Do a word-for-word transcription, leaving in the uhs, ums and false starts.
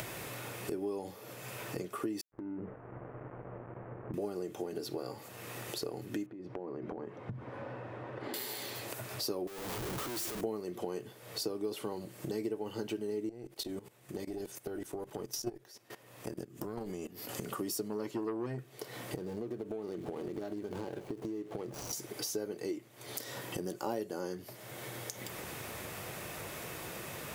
it will increase boiling point as well. So B P is boiling point. So we'll increase the boiling point. So it goes from negative one hundred eighty-eight to negative thirty-four point six. And then bromine, increase the molecular weight. And then look at the boiling point. It got even higher, fifty-eight point seven eight. And then iodine,